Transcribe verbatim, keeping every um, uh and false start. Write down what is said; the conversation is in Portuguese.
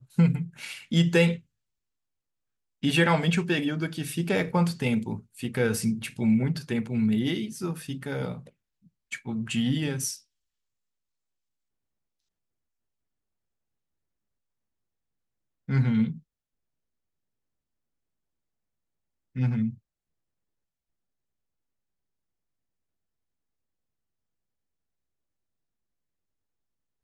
E tem, e geralmente o período que fica é quanto tempo? Fica assim, tipo, muito tempo, um mês, ou fica, tipo, dias? Uhum, uhum,